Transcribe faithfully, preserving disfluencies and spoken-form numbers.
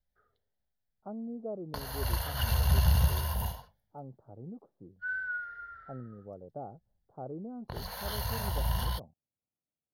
आंनि गारिनि बडि फाहामनाय बेसेनखौ आं थारैनो खुसि। आंनि वालेटआ थारैनो आंखौ साबायखर होगासिनो दं।